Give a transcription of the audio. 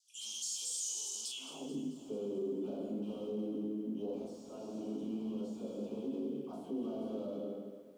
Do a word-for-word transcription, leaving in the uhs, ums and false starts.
So that you know what standard you're doing on a certain day. I feel like uh,